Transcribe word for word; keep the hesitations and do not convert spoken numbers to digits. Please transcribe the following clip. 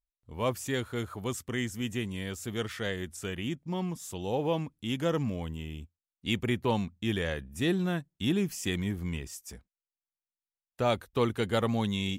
Во всех их воспроизведение совершается ритмом, словом и гармонией, и притом или отдельно, или всеми вместе. Так только гармонией